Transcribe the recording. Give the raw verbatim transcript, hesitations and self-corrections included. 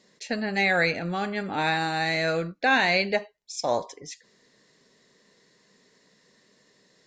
Ternary ammonium iodide salt is